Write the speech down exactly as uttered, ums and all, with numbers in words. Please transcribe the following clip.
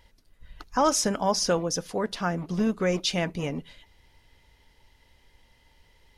Allison also was a four-time Blue Gray champion.